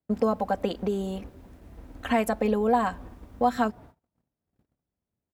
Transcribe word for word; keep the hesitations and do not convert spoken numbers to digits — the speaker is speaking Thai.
ตัวปกติดี ใครจะไปรู้ล่ะว่าเขา